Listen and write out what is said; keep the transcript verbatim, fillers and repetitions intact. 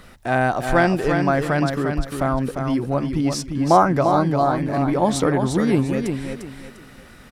Uh, a friend, uh, a friend in my in friend's my group friend's found, found the One Piece, One Piece manga, manga online, and we all started, all started reading, reading it. it.